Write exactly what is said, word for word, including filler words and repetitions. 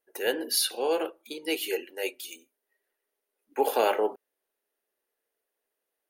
ddan sɣur yinagalen-agi n uxerrub.